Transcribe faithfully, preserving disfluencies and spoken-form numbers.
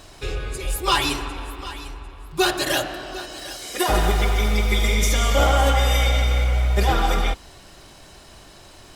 smile बदरक Ram ji की निकली सवारी राम जी